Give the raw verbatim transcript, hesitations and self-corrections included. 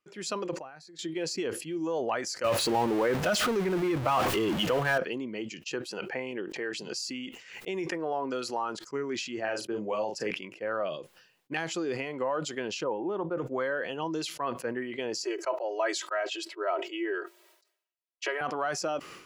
through some of the plastics, you're going to see a few little light scuffs along the way, but that's really going to be about it. You don't have any major chips in the paint or tears in the seat, anything along those lines. Clearly, she has been well taken care of. Naturally, the hand guards are going to show a little bit of wear, and on this front fender, you're going to see a couple of light scratches throughout here. Checking out the right side